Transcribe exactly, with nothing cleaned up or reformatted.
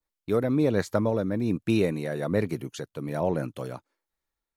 joiden mielestä me olemme niin pieniä ja merkityksettömiä olentoja,